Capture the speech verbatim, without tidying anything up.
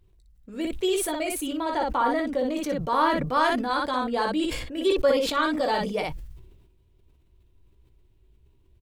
वित्ती समें सीमा दा पालन करने च बार बार नाकामयाबी मिगी परेशान करा दी ऐ।